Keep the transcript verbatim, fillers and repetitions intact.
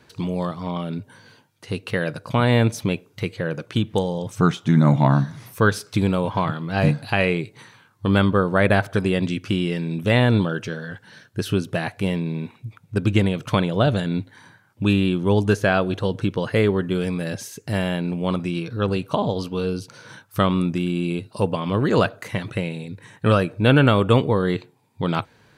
more on take care of the clients, make take care of the people. First, do no harm. First, do no harm. I, I remember right after the N G P and Van merger, this was back in the beginning of twenty eleven, we rolled this out. We told people, hey, we're doing this. And one of the early calls was from the Obama reelect campaign. And we're like, no, no, no, don't worry. We're not.